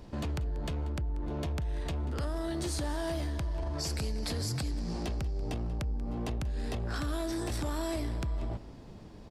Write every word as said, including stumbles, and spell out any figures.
Blowing desire, skin to skin.